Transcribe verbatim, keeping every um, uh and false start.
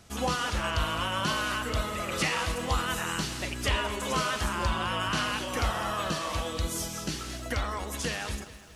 Wanna, they just wanna, they just wanna. Girls, girls just